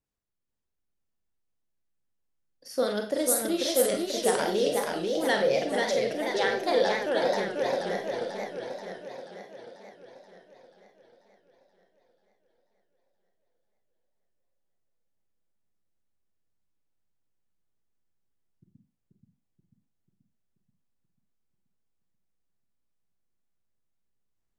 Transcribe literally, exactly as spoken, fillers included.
Sono tre strisce verticali, una verde, una centro bianca e l'altra verde.